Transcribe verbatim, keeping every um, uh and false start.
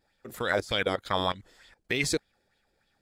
for S I dot com. Basically,